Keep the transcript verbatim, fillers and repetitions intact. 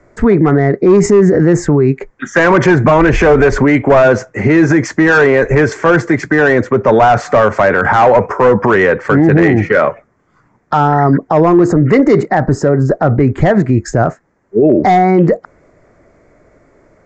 This week, my man. Aces this week. The Sandwiches bonus show this week was his experience, his first experience with The Last Starfighter. How appropriate for mm-hmm. today's show. Um, along with some vintage episodes of Big Kev's Geek Stuff. Ooh. And